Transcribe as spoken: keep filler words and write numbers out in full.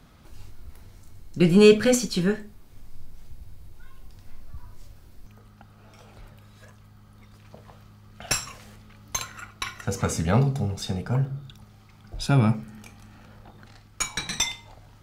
Le dîner est prêt si tu veux. Ça se passait bien dans ton ancienne école? Ça va.